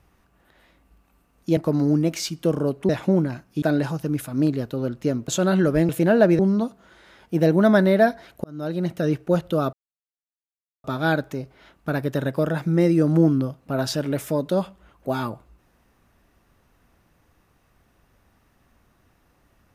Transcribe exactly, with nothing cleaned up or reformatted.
y como un éxito rotundo es una y tan lejos de mi familia todo el tiempo. Las personas lo ven al final la vida mundo y de alguna manera cuando alguien está dispuesto a pagarte para que te recorras medio mundo para hacerle fotos, wow.